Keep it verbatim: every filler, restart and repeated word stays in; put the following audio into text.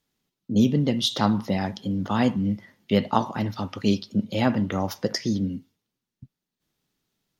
Neben dem Stammwerk in Weiden wird auch eine Fabrik in Erbendorf betrieben.